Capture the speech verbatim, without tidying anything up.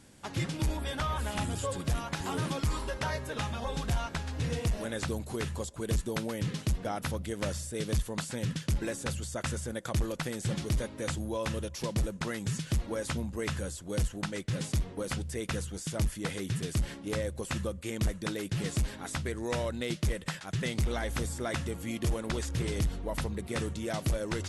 I keep moving on, I'm a soldier, and I'ma lose the title, I'm a holder. Yeah. Winners don't quit, cause quitters don't win. God forgive us, save us from sin. Bless us with success in a couple of things, and protect us, we well know the trouble it brings. Words won't break us, words will make us. Words will take us with some fear haters. Yeah, cause we got game like the Lakers. I spit raw naked, I think life is like the video and Wizkid. While from the ghetto, D I for a rich